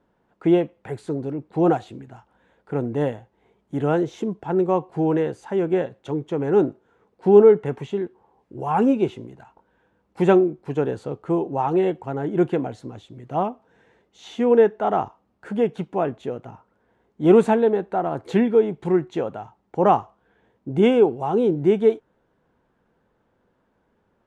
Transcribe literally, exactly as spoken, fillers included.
그의 백성들을 구원하십니다. 그런데 이러한 심판과 구원의 사역의 정점에는 구원을 베푸실 왕이 계십니다. 구 장 구 절에서 그 왕에 관하여 이렇게 말씀하십니다. 시온에 따라 크게 기뻐할지어다. 예루살렘에 따라 즐거이 부를지어다. 보라, 네 왕이 네게